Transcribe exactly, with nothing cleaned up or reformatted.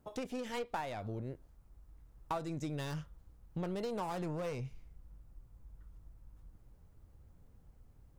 ที่พี่ให้ไปอ่ะบุญเอาจริงๆนะมันไม่ได้น้อยเลยเว้ย